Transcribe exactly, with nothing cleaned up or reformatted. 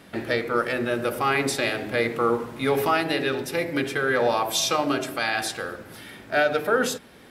paper and then the fine sandpaper, you'll find that it'll take material off so much faster. Uh, the first